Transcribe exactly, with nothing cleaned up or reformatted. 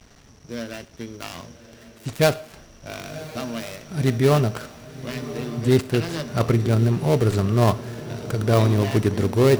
Сейчас ребенок действует определенным образом, но когда у него будет другое